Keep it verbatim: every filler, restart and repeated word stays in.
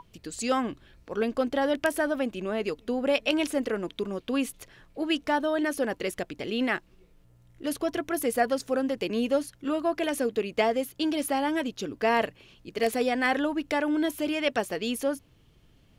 institución, por lo encontrado el pasado veintinueve de octubre en el centro nocturno Twist, ubicado en la zona tres capitalina. Los cuatro procesados fueron detenidos luego que las autoridades ingresaran a dicho lugar y tras allanarlo ubicaron una serie de pasadizos